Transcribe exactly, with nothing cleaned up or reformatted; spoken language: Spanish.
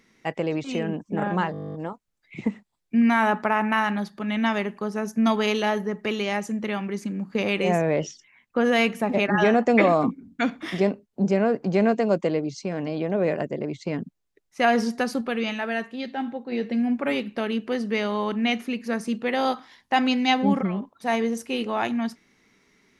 la televisión sí, claro. normal, ¿no? Nada, para nada, nos ponen a ver cosas, novelas de peleas entre hombres y mujeres, Ya ves. cosas Yo exageradas. no tengo, yo, yo no, yo no tengo televisión, ¿eh? Yo no veo la televisión. O sea, eso está súper bien. La verdad que yo tampoco, yo tengo un proyector y pues veo Netflix o así, pero también me Ujú. aburro. O sea, hay veces que digo, ay, no, es